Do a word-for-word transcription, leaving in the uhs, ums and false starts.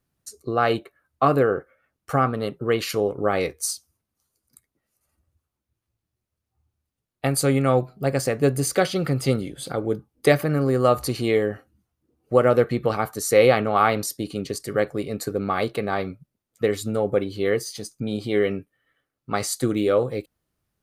like other prominent racial riots. And so, you know, like I said, the discussion continues. I would definitely love to hear what other people have to say. I know I am speaking just directly into the mic, and I'm there's nobody here. It's just me here in my studio.